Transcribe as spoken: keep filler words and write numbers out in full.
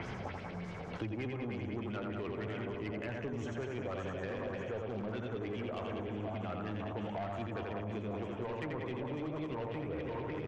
तो ये बड़ी वीडियो बना के तौर पर एक ऐसे मुस्तफे के बारे में है जो आपको मदद करेगी आप लोगों की नाज़ में आपको मुआफ़ी करने के लिए प्लॉटिंग होती है, वो प्लॉटिंग है।